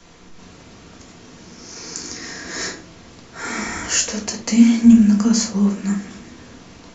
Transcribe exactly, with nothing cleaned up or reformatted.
что то ты немногословно